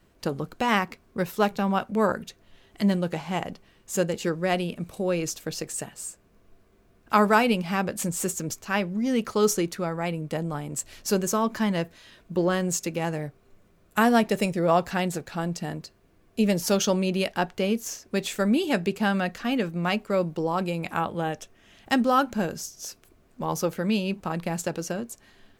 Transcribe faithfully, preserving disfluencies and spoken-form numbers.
to look back, reflect on what worked, and then look ahead so that you're ready and poised for success. Our writing habits and systems tie really closely to our writing deadlines, so this all kind of blends together. I like to think through all kinds of content, even social media updates, which for me have become a kind of micro-blogging outlet, and blog posts, also for me, podcast episodes.